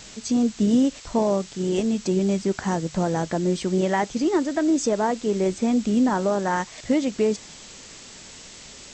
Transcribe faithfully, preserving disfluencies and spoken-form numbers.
Di Togi, any Dionezuka, Tola, Gamishu, La Tirin, and the Sheba, Giles, and Dina Lola, Purge